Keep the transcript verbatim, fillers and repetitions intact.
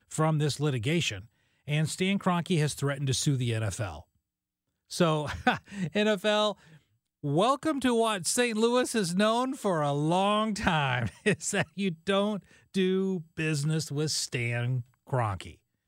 from this litigation, and Stan Kroenke has threatened to sue the N F L. So, N F L, welcome to what Saint Louis has known for a long time, is that you don't do business with Stan Kroenke.